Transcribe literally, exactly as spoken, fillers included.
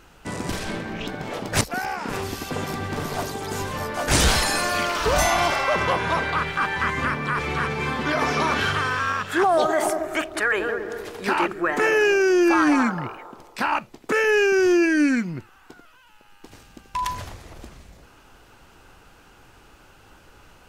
Flawless victory! You did well. Finally. Kabim!